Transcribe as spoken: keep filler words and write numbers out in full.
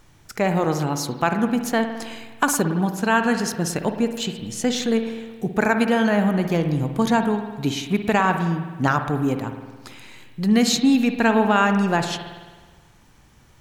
Českého rozhlasu Pardubice a jsem moc ráda, že jsme se opět všichni sešli u pravidelného nedělního pořadu, když vypráví nápověda. Dnešní vypravování vaš